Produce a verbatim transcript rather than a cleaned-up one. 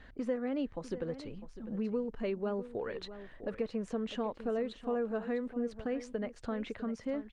Is there any possibility, we will pay well for it, of getting some sharp fellow to follow her home from this place the next time she comes here?